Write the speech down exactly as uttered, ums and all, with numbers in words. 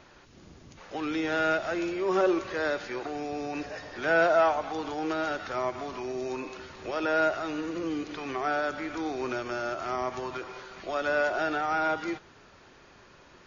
قل يا أيها الكافرون لا أعبد ما تعبدون ولا أنتم عابدون ما أعبد ولا أنا عابد